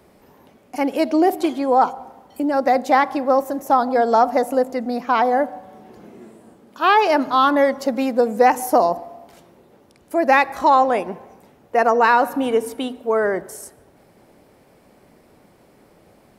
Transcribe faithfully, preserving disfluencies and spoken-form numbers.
And it lifted you up. You know that Jackie Wilson song, Your Love Has Lifted Me Higher? I am honored to be the vessel for that calling that allows me to speak words